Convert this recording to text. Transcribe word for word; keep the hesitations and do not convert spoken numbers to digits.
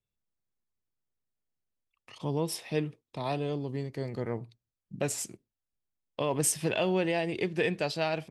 خلاص حلو، تعالى يلا بينا كده نجربه. بس اه بس في الاول يعني ابدأ انت عشان اعرف